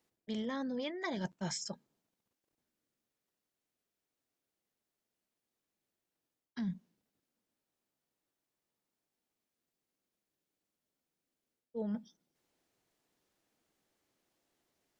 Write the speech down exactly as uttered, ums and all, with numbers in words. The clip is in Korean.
밀라노 옛날에 갔다 왔어. 응. 뭐,